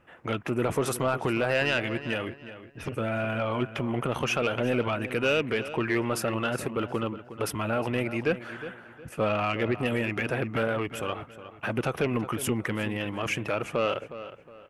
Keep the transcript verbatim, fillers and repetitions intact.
جربت اديلها فرصه اسمعها كلها، يعني عجبتني قوي. فقلت ممكن اخش على الاغاني اللي بعد كده، بقيت كل يوم مثلا وانا قاعد في البلكونه بسمع لها اغنيه جديده، فعجبتني قوي يعني، بقيت احبها قوي بصراحه. حبيتها اكتر من ام كلثوم كمان يعني، ما اعرفش انت عارفه